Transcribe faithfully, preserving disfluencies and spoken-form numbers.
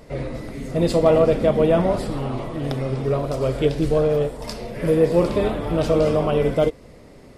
En esos valores que apoyamos y, y nos vinculamos a cualquier tipo de, de deporte, no solo en lo mayoritario.